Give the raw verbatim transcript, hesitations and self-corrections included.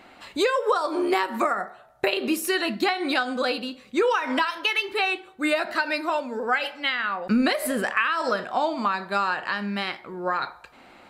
You will never babysit again, young lady. You are not getting paid. We are coming home right now. Missus Allen, oh my God, I meant Rock.